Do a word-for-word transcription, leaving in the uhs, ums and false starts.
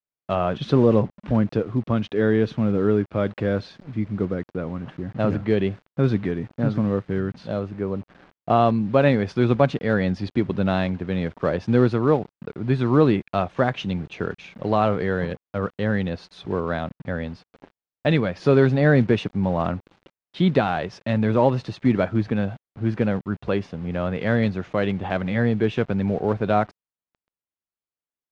Uh, Just a little point to Who Punched Arius, one of the early podcasts. If you can go back to that one if you're... That was yeah. a goodie. That was a goodie. That was one of our favorites. That was a good one. Um, but anyway, so there's a bunch of Arians, these people denying divinity of Christ. And there was a real... These are really uh, fractioning the church. A lot of Arian, Arianists were around, Arians. Anyway, so there's an Arian bishop in Milan. He dies, and there's all this dispute about who's gonna who's gonna replace him, you know. And the Arians are fighting to have an Arian bishop, and the more Orthodox